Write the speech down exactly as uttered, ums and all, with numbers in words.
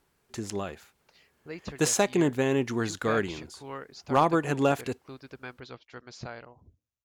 his life. Later the second year, advantage were his guardians. Robert had left a... the members of Drumacydal.